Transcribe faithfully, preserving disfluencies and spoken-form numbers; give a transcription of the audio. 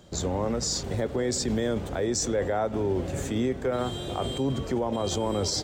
Amazonas, em reconhecimento a esse legado que fica, a tudo que o Amazonas